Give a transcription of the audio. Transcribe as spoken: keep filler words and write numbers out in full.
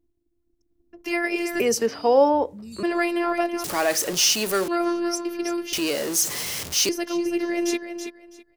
There is, is this whole movement right now about these products, and Shiva Rose, if you know who she is, she's like a leader in